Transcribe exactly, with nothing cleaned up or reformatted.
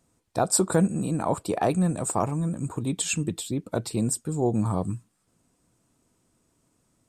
Dazu könnten ihn auch die eigenen Erfahrungen im politischen Betrieb Athens bewogen haben.